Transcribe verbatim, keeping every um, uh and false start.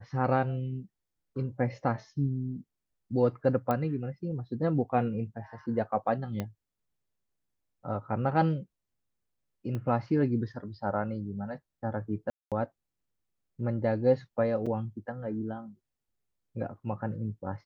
saran investasi buat ke depannya gimana sih? Maksudnya bukan investasi jangka panjang ya. Uh, karena kan inflasi lagi besar-besaran nih. Gimana cara kita buat menjaga supaya uang kita nggak hilang, nggak kemakan inflasi.